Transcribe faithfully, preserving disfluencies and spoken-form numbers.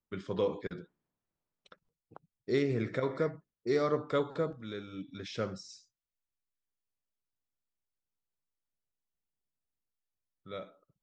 بالفضاء كده. ايه الكوكب ايه اقرب كوكب لل... للشمس؟ لا.